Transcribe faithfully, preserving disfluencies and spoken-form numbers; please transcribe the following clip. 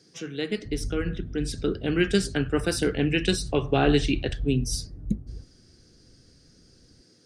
Doctor Leggett is currently Principal Emeritus and Professor Emeritus of Biology at Queen's.